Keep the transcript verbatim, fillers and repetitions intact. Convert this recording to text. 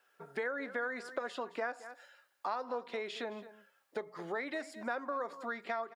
Very, very special guest on location, the greatest member of Three Count